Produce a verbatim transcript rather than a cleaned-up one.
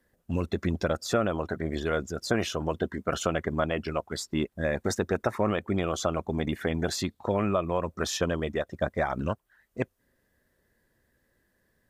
molte più interazione, molte più visualizzazioni, ci sono molte più persone che maneggiano questi, eh, queste piattaforme e quindi non sanno come difendersi con la loro pressione mediatica che hanno. E